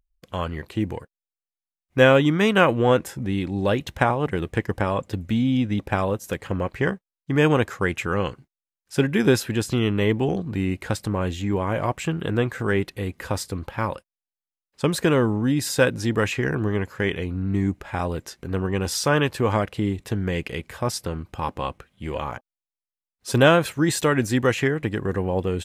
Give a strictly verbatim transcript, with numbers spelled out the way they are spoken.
on your keyboard. Now, you may not want the light palette or the picker palette to be the palettes that come up here. You may want to create your own. So to do this, we just need to enable the Customize U I option and then create a custom palette. So I'm just going to reset ZBrush here, and we're going to create a new palette, and then we're going to assign it to a hotkey to make a custom pop-up U I. So now I've restarted ZBrush here to get rid of all those